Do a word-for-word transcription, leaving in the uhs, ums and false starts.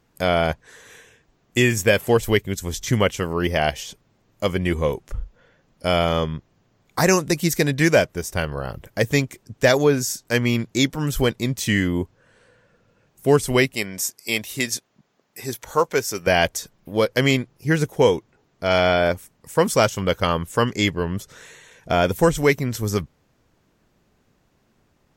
uh, is that Force Awakens was too much of a rehash of A New Hope. Um, I don't think he's going to do that this time around. I think that was, I mean, Abrams went into Force Awakens and his his purpose of that, what, I mean, here's a quote uh, from slash film dot com from Abrams. Uh, the Force Awakens was a